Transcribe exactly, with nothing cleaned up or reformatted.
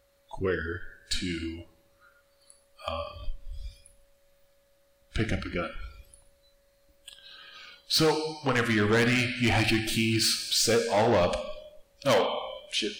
where to uh, pick up a gun. So whenever you're ready, you have your keys set all up. Oh, shit.